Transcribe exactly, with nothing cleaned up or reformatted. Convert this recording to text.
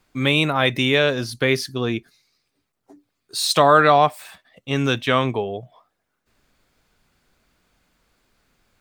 main idea is basically start off in the jungle